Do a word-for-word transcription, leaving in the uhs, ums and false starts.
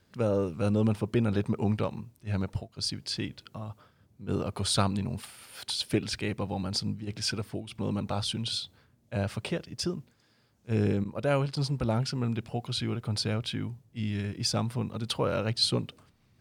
været, været noget, man forbinder lidt med ungdommen. Det her med progressivitet og med at gå sammen i nogle fællesskaber, hvor man sådan virkelig sætter fokus på noget, man bare synes er forkert i tiden. Øhm, og der er jo hele tiden sådan en balance mellem det progressive og det konservative i, øh, i samfundet, og det tror jeg er rigtig sundt.